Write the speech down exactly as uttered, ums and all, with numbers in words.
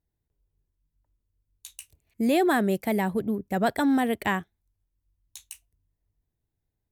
Lema mai kala huɗu da baƙar marƙa.